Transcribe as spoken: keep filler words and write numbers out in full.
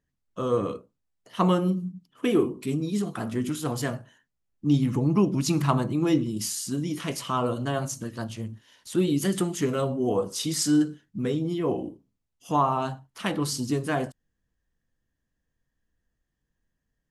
呃，他们会有给你一种感觉，就是好像你融入不进他们，因为你实力太差了那样子的感觉。所以在中学呢，我其实没有花太多时间在